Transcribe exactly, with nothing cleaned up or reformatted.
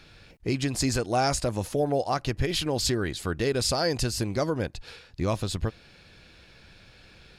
Agencies at last have a formal occupational series for data scientists in government. The Office of